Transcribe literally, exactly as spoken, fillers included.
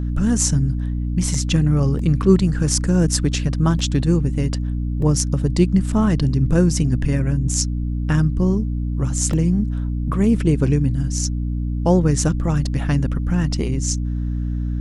person, Missus General, including her skirts, which had much to do with it, was of a dignified and imposing appearance, ample, rustling, gravely voluminous, always upright behind the proprieties.